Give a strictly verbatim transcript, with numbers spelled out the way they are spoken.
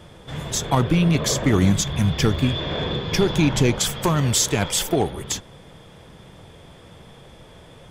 are being experienced in Turkey, Turkey takes firm steps forwards